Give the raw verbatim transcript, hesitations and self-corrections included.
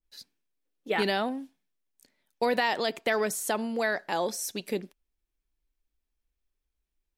Yeah. You know? Or that, like, there was somewhere else we could